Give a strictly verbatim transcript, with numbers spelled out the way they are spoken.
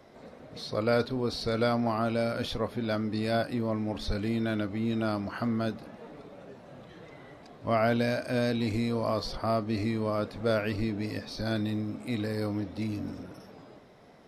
الصلاة والسلام على أشرف الأنبياء والمرسلين نبينا محمد وعلى آله وأصحابه وأتباعه بإحسان إلى يوم الدين.